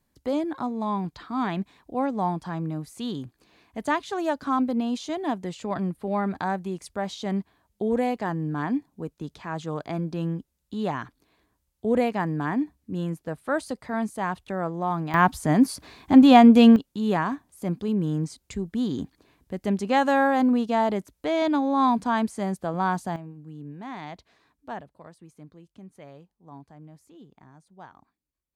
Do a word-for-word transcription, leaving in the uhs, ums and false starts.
been a long time or long time no see. It's actually a combination of the shortened form of the expression 오래간만 with the casual ending 이야. 오래간만 means the first occurrence after a long absence, and the ending 이야 simply means to be. Put them together and we get it's been a long time since the last time we met, but of course we simply can say long time no see as well.